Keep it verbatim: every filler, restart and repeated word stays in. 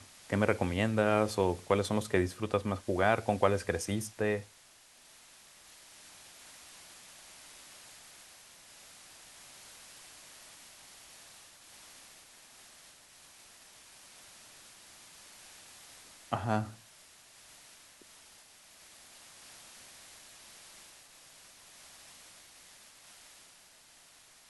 ¿Qué me recomiendas o cuáles son los que disfrutas más jugar? ¿Con cuáles creciste? Ajá.